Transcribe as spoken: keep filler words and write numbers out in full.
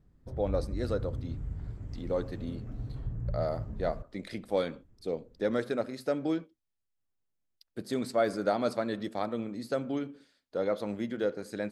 aufbauen lassen. Ihr seid doch die, die Leute, die äh, ja, den Krieg wollen. So, der möchte nach Istanbul, beziehungsweise damals waren ja die Verhandlungen in Istanbul. Da gab es auch ein Video, da hat der Zelensky